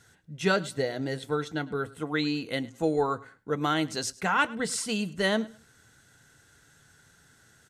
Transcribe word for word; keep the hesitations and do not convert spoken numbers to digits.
judge them, as verse number three and four reminds us. God received them